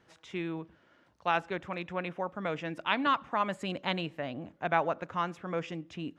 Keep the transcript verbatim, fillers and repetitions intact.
to Glasgow twenty twenty-four promotions. I'm not promising anything about what the cons promotion te-